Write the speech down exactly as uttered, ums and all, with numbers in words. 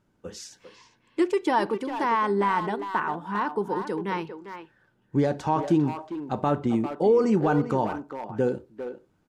Đức Chúa Trời của chúng ta là đấng tạo hóa của vũ trụ này. We are talking about the only one God, the